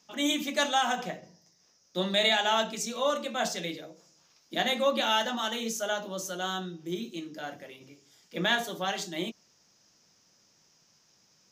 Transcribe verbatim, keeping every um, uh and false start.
अपनी ही फिक्र लाहक है, तुम मेरे अलावा किसी और के पास चले जाओ। यानी कहो कि आदम अलैहिस्सलातु वस्सलाम भी इनकार करेंगे कि मैं सिफारिश नहीं